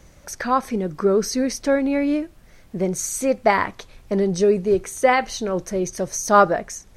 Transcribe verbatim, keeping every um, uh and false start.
coffee in a grocery store near you? Then sit back and enjoy the exceptional taste of Starbucks.